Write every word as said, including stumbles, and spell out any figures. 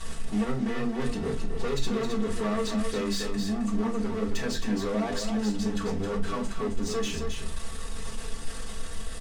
The young man lifted it, placed it over the frowsy face, and moved one of the grotesque, relaxed limbs into a more comfortable position.